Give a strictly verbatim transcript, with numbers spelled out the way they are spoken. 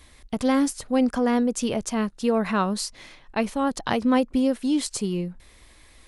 At last, when calamity attacked your house, I thought I might be of use to you.